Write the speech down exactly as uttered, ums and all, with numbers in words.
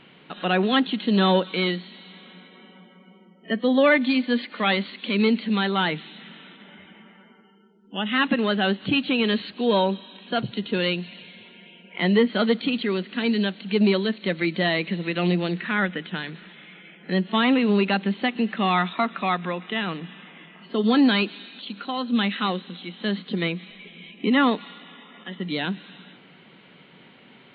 What I want you to know is that the Lord Jesus Christ came into my life. What happened was I was teaching in a school, substituting, and this other teacher was kind enough to give me a lift every day because we had only one car at the time. And then finally, when we got the second car, her car broke down. So one night, she calls my house and she says to me, you know, I said, yeah.